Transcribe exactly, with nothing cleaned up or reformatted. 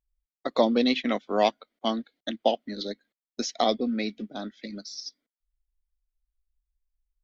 A combination of rock, punk, and pop music, this album made the band famous.